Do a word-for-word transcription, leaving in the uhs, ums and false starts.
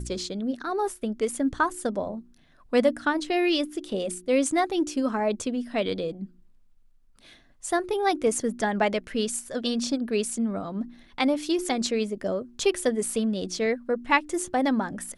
superstition, we almost think this impossible. Where the contrary is the case, there is nothing too hard to be credited. Something like this was done by the priests of ancient Greece and Rome, and a few centuries ago, tricks of the same nature were practiced by the monks